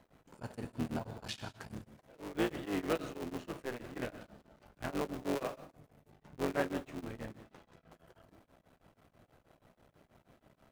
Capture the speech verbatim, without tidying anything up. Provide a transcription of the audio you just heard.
batari kumwe nabo bashakanye. Urebye ibibazo umushoferi agira nta nubwo ubona n'icyubahiro